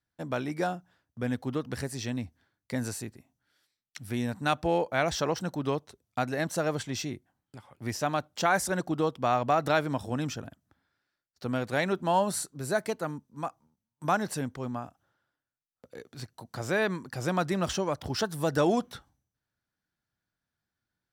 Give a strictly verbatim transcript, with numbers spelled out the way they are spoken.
בליגה בנקודות בחצי שני, קנזס סיטי. והיא נתנה פה, היה לה שלוש נקודות עד לאמצע רבע שלישי. נכון. והיא שמה תשע עשרה נקודות בארבעה דרייבים האחרונים שלהם. זאת אומרת, ראינו את מאומס, וזה הקטע, מה, מה אני יוצא מפה עם ה... זה כזה, כזה מדהים לחשוב, התחושת ודאות,